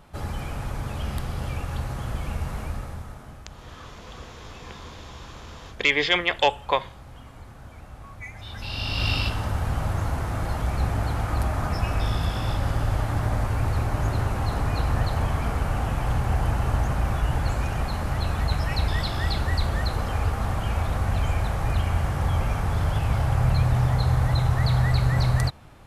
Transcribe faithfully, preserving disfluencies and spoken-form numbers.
Привяжи мне Окко.